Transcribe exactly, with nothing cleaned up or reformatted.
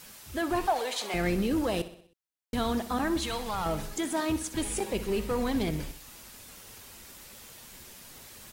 The revolutionary new way tone Arms You'll Love, designed specifically for women.